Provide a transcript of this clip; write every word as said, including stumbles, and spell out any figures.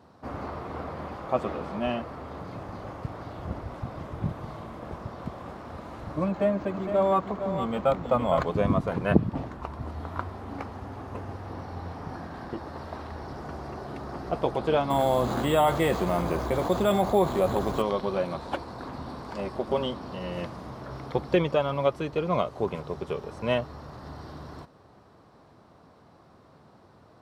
数ですね。運転席側、特に目立ったのはございませんね。あとこちらのリアゲートなんですけど、こちらも後期は特徴がございます。えー、ここに、えー、取っ手みたいなのがついているのが後期の特徴ですね。